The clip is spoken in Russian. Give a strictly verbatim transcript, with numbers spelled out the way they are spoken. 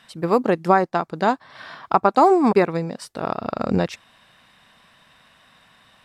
себе выбрать два этапа, да, а потом первое место начать.